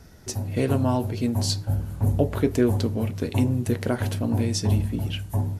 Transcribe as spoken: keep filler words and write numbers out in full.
helemaal begint opgetild te worden in de kracht van deze rivier.